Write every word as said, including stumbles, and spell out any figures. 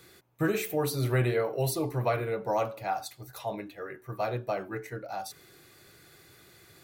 British Forces Radio also provided a broadcast with commentary provided by Richard Astley.